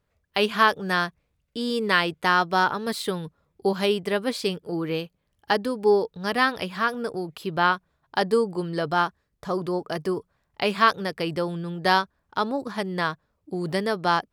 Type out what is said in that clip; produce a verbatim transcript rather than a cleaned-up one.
ꯑꯩꯍꯥꯛꯅ ꯏ ꯅꯥꯏ ꯇꯥꯕ ꯑꯃꯁꯨꯡ ꯎꯍꯩꯗ꯭ꯔꯕꯁꯤꯡ ꯎꯔꯦ, ꯑꯗꯨꯕꯨ ꯉꯔꯥꯡ ꯑꯩꯍꯥꯛꯅ ꯎꯈꯤꯕ ꯑꯗꯨꯒꯨꯝꯂꯕ ꯊꯧꯗꯣꯛ ꯑꯗꯨ ꯑꯩꯍꯥꯛꯅ ꯀꯩꯗꯧꯅꯨꯡꯗ ꯑꯃꯨꯛ ꯍꯟꯅ ꯎꯗꯅꯕ